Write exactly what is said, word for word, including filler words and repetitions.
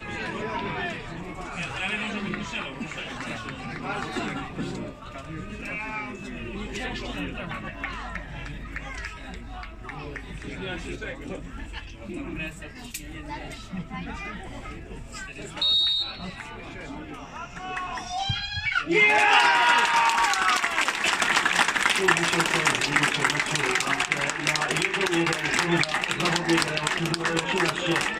Ja jego nie wiem, co zawodnika, jak